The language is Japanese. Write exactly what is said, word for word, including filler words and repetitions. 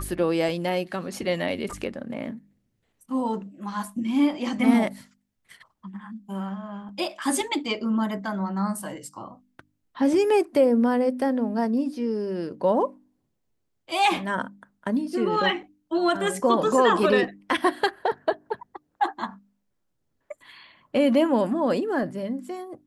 する親いないかもしれないですけどね。そう、まあね、いやでも、ね、なんか、え、初めて生まれたのは何歳ですか？初めて生まれたのがにじゅうごかえ、な。あ、すごい。にじゅうろく。もうあ、私今年ご、だ、ごギそれ。リ。え、でももう今全然